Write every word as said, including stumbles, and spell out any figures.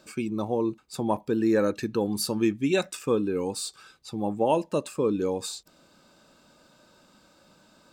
för innehåll som appellerar till de som vi vet följer oss, som har valt att följa oss.